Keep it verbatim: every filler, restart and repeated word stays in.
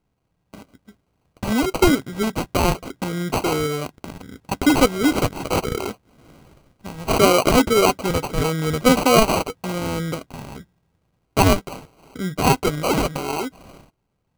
I want to zoom back into a piece of research today. So I grew up in a family university, and um, back in Luxembourg,